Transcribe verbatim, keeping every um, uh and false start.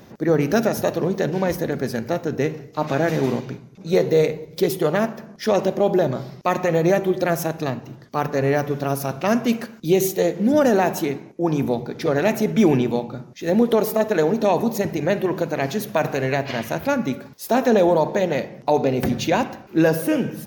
Prioritatea Statelor Unite nu mai este reprezentată de apărarea Europei. E de chestionat și o altă problemă, parteneriatul transatlantic. Parteneriatul transatlantic este nu o relație univocă, ci o relație biunivocă. Și de multe ori Statele Unite au avut sentimentul că în acest parteneriat transatlantic, statele europene au beneficiat, lăsând